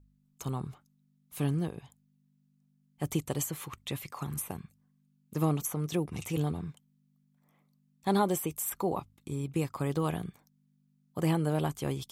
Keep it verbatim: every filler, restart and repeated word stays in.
honom förrän nu. Jag tittade så fort jag fick chansen. Det var något som drog mig till honom. Han hade sitt skåp i B-korridoren. Och det hände väl att jag gick